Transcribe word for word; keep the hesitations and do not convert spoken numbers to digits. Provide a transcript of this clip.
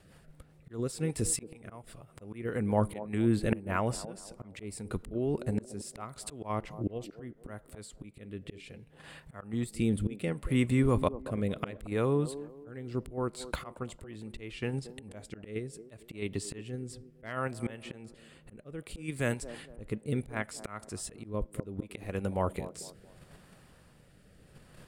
You're listening to Seeking Alpha, the leader in market news and analysis. I'm Jason Kapoor, and this is Stocks to Watch Wall Street Breakfast Weekend Edition, our news team's weekend preview of upcoming I P Os, earnings reports, conference presentations, investor days, F D A decisions, Barron's mentions, and other key events that could impact stocks to set you up for the week ahead in the markets.